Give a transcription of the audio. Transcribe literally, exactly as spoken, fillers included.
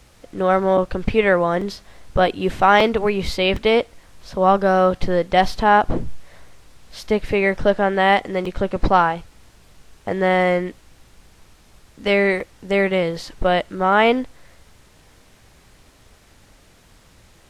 normal computer ones, but you find where you saved it. So I'll go to the desktop, stick figure, click on that, and then you click apply, and then there there it is. But mine